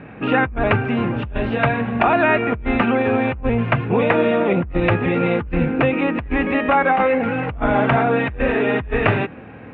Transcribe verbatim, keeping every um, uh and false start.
Shut my teeth, all I do is win, win, win, win, win, win, till infinity. Negativity, bad away, bad away.